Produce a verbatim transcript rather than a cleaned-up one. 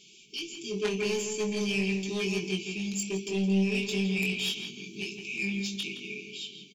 Is the biggest similarity or difference between your generation and your parents' generation?